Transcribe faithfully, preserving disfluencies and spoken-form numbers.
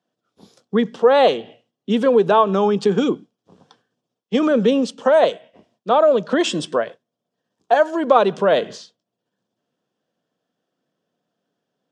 We pray even without knowing to who. Human beings pray. Not only Christians pray. Everybody prays.